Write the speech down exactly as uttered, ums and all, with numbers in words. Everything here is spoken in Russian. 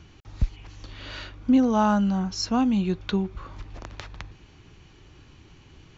милана с вами ютуб